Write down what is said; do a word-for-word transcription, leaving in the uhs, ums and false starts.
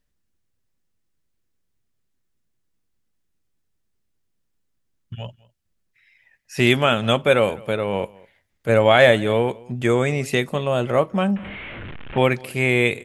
Sí, man, no, pero, pero, pero vaya, yo, yo inicié con lo del Rockman porque